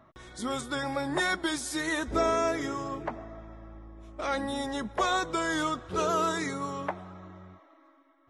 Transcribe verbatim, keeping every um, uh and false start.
Звезды на небе светают, они не падают, тают.